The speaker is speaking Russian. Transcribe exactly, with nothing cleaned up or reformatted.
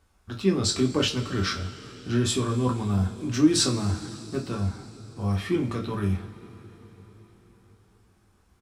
Картина «Скрипач на крыше» режиссера Нормана Джуисона. Это фильм, который